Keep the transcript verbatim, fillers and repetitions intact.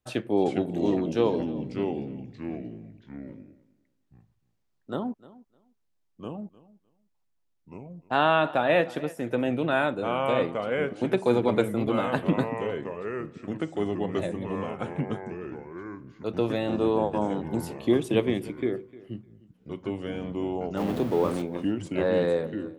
Tipo, Tipo, o, o Joe? o Joe, o Joe, o Joe. Não? Não? Não? Ah, tá. É, tipo assim, também do nada. Ah, véi, tá. tipo, É, tipo muita coisa assim, também acontecendo do do nada. nada. Ah, Véi, tá. É, tipo muita assim, coisa também acontecendo do do nada. nada. Eu tô vendo um, Insecure, você já viu Insecure? Eu tô vendo Não, muito boa, amiga. Insecure, você já viu É, Insecure?